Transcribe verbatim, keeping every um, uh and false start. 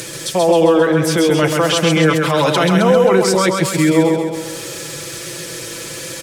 follower until my freshman year of college. I know what it's like to feel